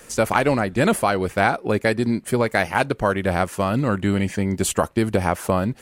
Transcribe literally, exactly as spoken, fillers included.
stuff. I don't identify with that. Like, I didn't feel like I had to party to have fun or do anything destructive to have fun.